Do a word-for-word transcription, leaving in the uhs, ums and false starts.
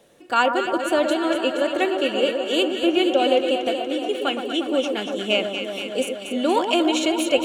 Carbon उत्सर्जन और एकत्रण के लिए एक बिलियन डॉलर के तकनीकी फंड की घोषणा की है। इस लो एमिशंस